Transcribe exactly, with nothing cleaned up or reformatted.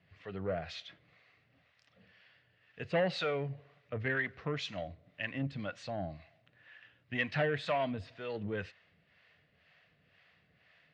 for the rest. It's also a very personal and intimate psalm. The entire psalm is filled with